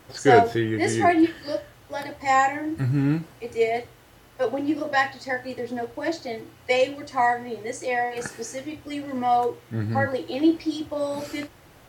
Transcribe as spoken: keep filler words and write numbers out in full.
That's so good. So you, this you... right here looked like a pattern. Mm-hmm. It did. But when you go back to Turkey, there's no question they were targeting this area, specifically remote, mm-hmm. hardly any people,